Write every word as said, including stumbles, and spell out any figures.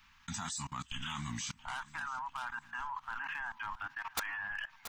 تر صحبت کنیم ممنون میشه. عرض کردم بعد از مختلفی انجام دادیم توی